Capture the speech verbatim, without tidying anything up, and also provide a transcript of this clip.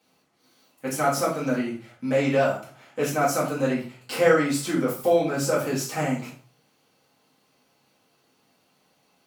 It's not something that he made up. It's not something that he carries to the fullness of his tank.